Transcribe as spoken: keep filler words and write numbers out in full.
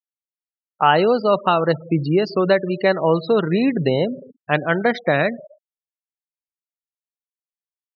I Os of our F P G A so that we can also read them and understand